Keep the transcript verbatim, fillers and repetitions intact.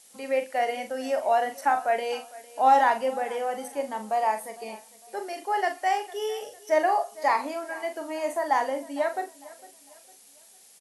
Motivate करें तो ये और अच्छा पढ़े और आगे बढ़े और इसके नंबर आ सकें। तो मेरे को लगता है कि चलो चाहे उन्होंने तुम्हें ऐसा लालच दिया, पर